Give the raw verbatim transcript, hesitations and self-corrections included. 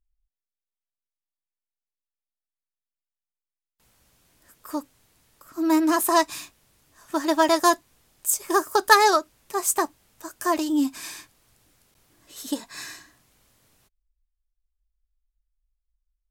ご、ごめんなさい。我々が違う答えを出したばかりに。いえ。